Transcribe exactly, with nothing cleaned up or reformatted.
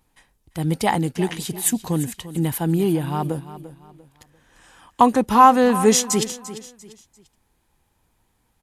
damit er eine glückliche Zukunft in der Familie habe. Onkel Pavel wischt sich